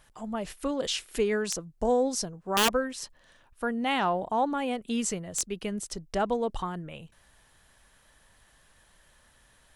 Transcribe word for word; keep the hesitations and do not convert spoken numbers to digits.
O my foolish fears of bulls and robbers! For now all my uneasiness begins to double upon me.